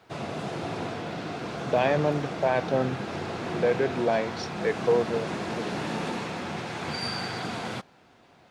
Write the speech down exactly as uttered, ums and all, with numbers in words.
Diamond-patterned leaded lights echo the room.